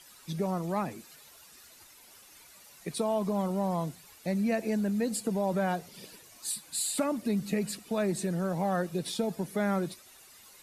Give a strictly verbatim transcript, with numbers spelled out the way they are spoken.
has gone right. It's all gone wrong. And yet, in the midst of all that, something takes place in her heart that's so profound. It's